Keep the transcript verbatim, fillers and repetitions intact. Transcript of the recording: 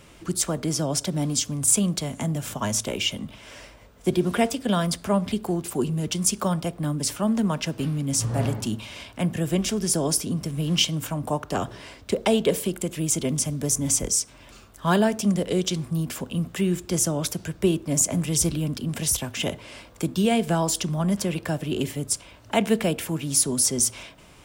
Putswa Disaster Management Centre and the fire station. The Democratic Alliance promptly called for emergency contact numbers from the Matjhabeng municipality and provincial disaster intervention from Kokta to aid affected residents and businesses, highlighting the urgent need for improved disaster preparedness and resilient infrastructure. The D A vows to monitor recovery efforts, advocate for resources,